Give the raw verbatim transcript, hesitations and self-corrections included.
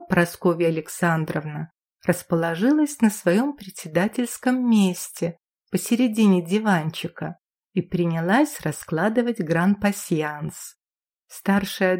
Прасковья Александровна расположилась на своем председательском месте посередине диванчика и принялась раскладывать гран-пасьянс. Старшая